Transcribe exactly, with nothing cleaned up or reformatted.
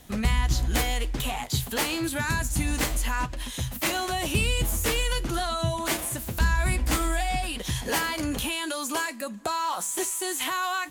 Match, let it catch, flames rise to the top. Feel the heat, see the glow, it's a fiery parade. Lighting candles like a boss, this is how I